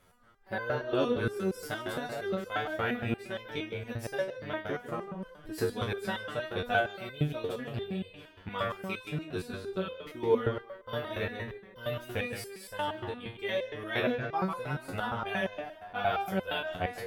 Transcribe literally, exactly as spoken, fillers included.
Hello, this is sound test by finally kicking and set microphone. This is what it sounds like without any any mocking. This is the pure, unedited, unfixed sound that you get right out of the box, and it's not bad uh, for the price.